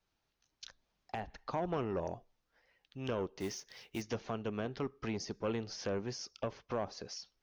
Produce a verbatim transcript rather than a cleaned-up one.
At common law, notice is the fundamental principle in service of process.